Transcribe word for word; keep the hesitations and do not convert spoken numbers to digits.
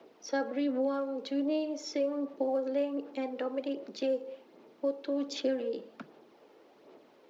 Sabri Buang, Juni Singh, Po Ling, and Dominic J. Ottuchiri.